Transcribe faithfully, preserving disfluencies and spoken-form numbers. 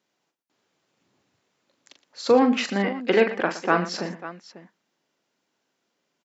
солнечная электростанция